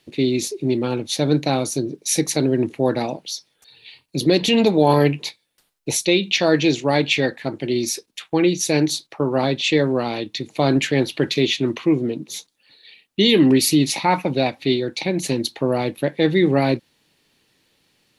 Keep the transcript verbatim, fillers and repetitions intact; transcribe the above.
fees in the amount of seven thousand six hundred four dollars. As mentioned in the warrant, the state charges rideshare companies twenty cents per rideshare ride to fund transportation improvements. B M receives half of that fee, or ten cents per ride, for every ride